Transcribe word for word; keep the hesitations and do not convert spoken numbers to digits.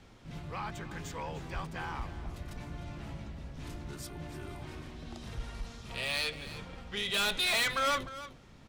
Roger, Control. Delta out. This'll do. And we got the hammer.